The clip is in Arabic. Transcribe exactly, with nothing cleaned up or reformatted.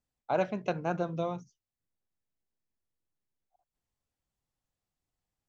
عارف انت الندم دوت.